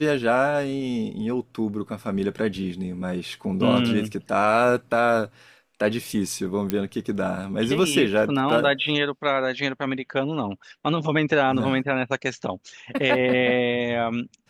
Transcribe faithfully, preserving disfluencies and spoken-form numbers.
viajar em, em outubro com a família pra Disney, mas com o dólar do jeito Hum, que tá, tá, tá difícil. Vamos ver no que que dá. Mas e que você, isso, já não tá... dá dinheiro para dar dinheiro para americano, não. Mas não vamos entrar, não vamos Não. entrar nessa questão. É,